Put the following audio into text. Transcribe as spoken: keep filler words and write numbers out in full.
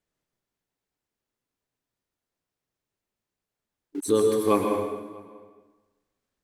بالظبط، فاهم.